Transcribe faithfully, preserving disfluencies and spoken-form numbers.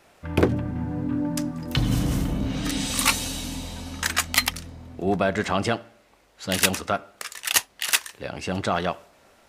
五百支长枪，三箱子弹，两箱炸药，